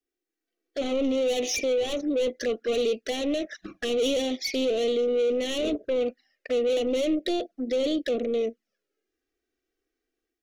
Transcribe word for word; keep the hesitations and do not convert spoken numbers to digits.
La Universidad Metropolitana había sido eliminada por reglamento del torneo.